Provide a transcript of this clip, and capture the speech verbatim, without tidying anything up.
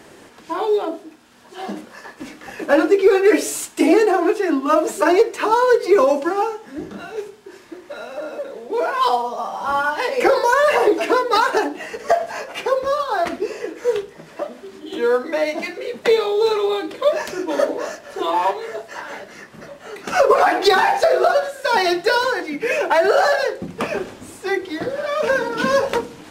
I don't think you understand how much I love Scientology, Oprah. Uh, uh, well, I... Come on, come on, come on. You're making me feel a little uncomfortable, Tom. Oh my gosh, I love Scientology. I love it.